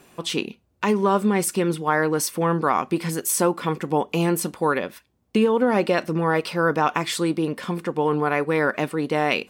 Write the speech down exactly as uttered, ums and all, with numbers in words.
I love my Skims wireless form bra because it's so comfortable and supportive. The older I get, the more I care about actually being comfortable in what I wear every day.